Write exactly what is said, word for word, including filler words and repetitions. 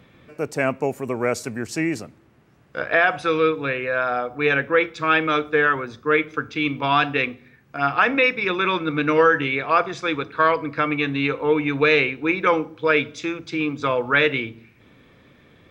the tempo for the rest of your season. Uh, absolutely. Uh, we had a great time out there. It was great for team bonding. Uh, I may be a little in the minority. Obviously, with Carleton coming in the O U A, we don't play two teams already.